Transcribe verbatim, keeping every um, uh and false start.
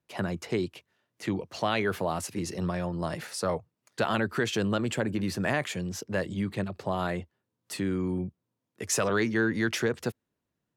can I take to apply your philosophies in my own life? So to honor Christian, let me try to give you some actions that you can apply to accelerate your, your trip to